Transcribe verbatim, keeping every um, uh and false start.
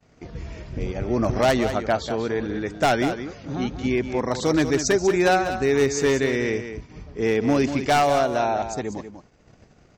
Eh, algunos rayos acá sobre el estadio y que por razones de seguridad debe ser eh, eh, modificada la ceremonia.